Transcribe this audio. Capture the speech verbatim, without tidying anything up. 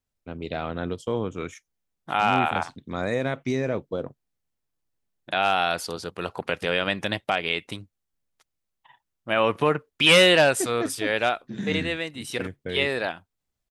La miraban a los ojos, socio. Muy Ah, fácil. Madera, piedra o cuero. ah, socio, pues los convertí obviamente en espagueti. Me voy por piedra, socio. Era P de bendición, Qué feo. piedra.